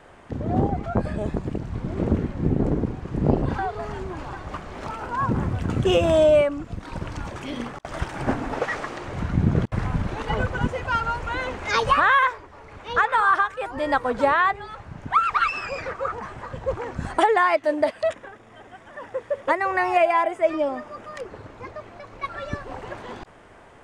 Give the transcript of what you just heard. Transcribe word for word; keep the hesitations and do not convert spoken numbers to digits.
Kim. Ha? Ano, ahakit din ako dyan? Wala, itong da... Anong nangyayari sa inyo?